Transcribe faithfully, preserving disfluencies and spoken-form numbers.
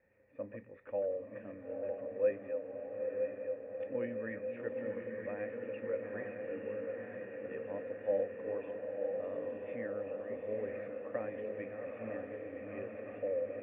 Some people's call comes in different ways. Well, you read the scripture in the Acts, just read recently, where the Apostle Paul, of course, um, hears the voice of Christ speak to him, and he is called.